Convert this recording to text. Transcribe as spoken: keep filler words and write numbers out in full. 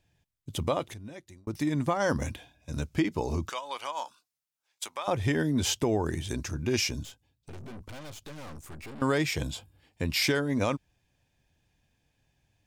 It's about connecting with the environment and the people who call it home. It's about hearing the stories and traditions that have been passed down for generations and sharing un-